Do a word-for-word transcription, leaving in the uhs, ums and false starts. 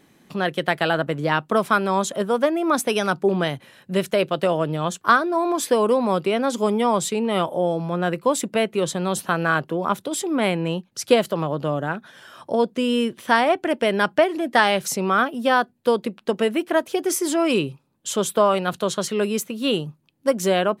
έχουν αρκετά καλά τα παιδιά. Προφανώς, εδώ δεν είμαστε για να πούμε δεν φταίει ποτέ ο γονιός. Αν όμως θεωρούμε ότι ένας γονιός είναι ο μοναδικός υπαίτιος ενός θανάτου, αυτό σημαίνει, σκέφτομαι εγώ τώρα, ότι θα έπρεπε να παίρνει τα εύσημα για το ότι το παιδί κρατιέται στη ζωή. Σωστό είναι αυτό σαν συλλογιστική? Δεν ξέρω.